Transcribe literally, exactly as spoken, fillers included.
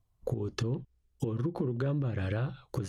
Kuuto orurikuruga Mbarara kuza